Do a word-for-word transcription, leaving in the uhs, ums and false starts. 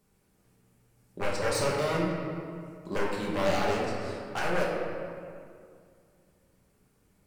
What's also known, low-key by audience, I went